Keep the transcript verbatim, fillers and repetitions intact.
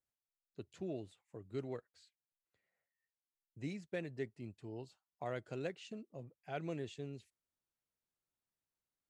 the tools for good works. These Benedictine tools are a collection of admonitions